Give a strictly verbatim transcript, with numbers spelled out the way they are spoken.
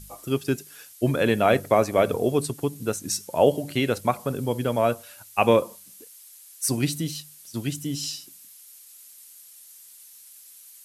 abdriftet, um L A Knight quasi weiter over zu putten. Das ist auch okay, das macht man immer wieder mal. Aber so richtig, so richtig